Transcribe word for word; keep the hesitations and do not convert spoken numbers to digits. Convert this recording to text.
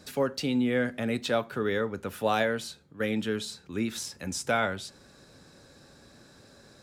fourteen-year N H L career with the Flyers, Rangers, Leafs, and Stars,